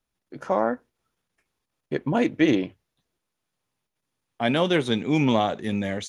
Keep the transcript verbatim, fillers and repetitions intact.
car? It might be. I know there's an umlaut in there